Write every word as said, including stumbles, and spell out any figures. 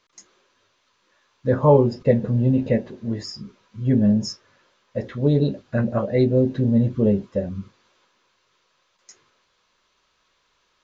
The Owls can communicate with humans at will and are able to manipulate them.